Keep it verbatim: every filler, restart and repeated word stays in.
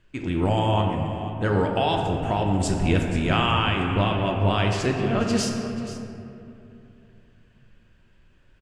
completely wrong, and there were awful problems at the F B I, and blah, blah, blah. I said, you know, just